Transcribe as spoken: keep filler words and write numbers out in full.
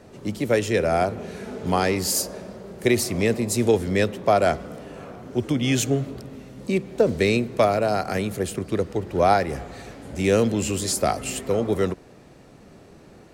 E que vai gerar mais crescimento e desenvolvimento para o turismo e também para a infraestrutura portuária de ambos os estados. Então, o governo